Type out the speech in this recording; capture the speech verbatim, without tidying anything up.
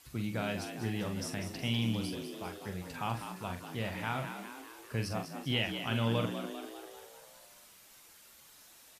Were you guys really on the same team? Was it like really tough? Like, yeah, how? Because, uh, yeah, I know a lot of